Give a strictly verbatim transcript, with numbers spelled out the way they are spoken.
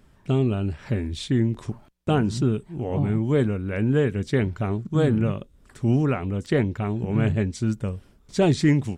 当然很辛苦，但是我们为了人类的健康、嗯、为了土壤的健康、嗯、我们很值得。再辛苦